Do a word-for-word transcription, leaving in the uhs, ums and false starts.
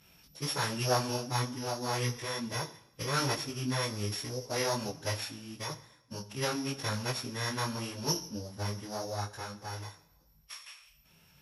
Kisangibwa mu buvanjuba bwa Uganda era nga kirinaanye ensibuko y'omugga Kiyira mu kilomita nga kinaana mu emu mu buvanjuba bwa Kampala.